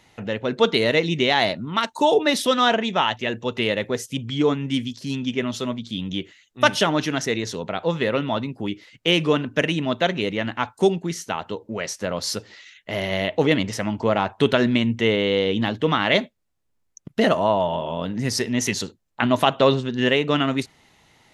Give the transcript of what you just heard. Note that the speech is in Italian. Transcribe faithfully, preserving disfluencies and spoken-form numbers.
perdere quel potere, l'idea è: ma come sono arrivati al potere questi biondi vichinghi che non sono vichinghi? Facciamoci una serie sopra, ovvero il modo in cui Aegon I Targaryen ha conquistato Westeros. Eh, ovviamente siamo ancora totalmente in alto mare, però nel senso hanno fatto House of the Dragon, hanno visto